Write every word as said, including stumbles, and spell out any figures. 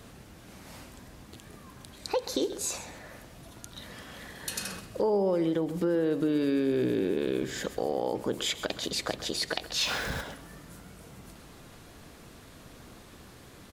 Hi, kids. Oh, little babies. Oh, good scratchy, scratchy, scratch.